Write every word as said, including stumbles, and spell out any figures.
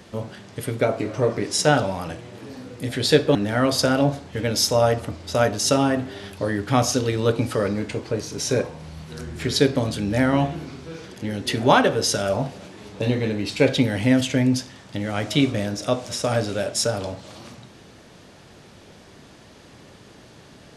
if we've got the appropriate saddle on it. If you're sitting on a narrow saddle, you're going to slide from side to side, or you're constantly looking for a neutral place to sit. If your sit bones are narrow and you're in too wide of a saddle, then you're going to be stretching your hamstrings and your I T bands up the size of that saddle.